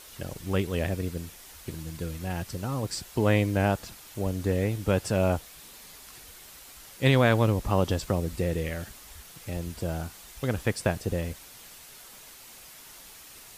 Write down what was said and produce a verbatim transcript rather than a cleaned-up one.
you know, lately I haven't even even been doing that, and I'll explain that one day. But uh, anyway, I want to apologize for all the dead air, and uh, we're gonna fix that today.